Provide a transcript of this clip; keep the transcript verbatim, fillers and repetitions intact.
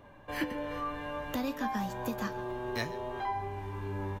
誰かが言ってた。え？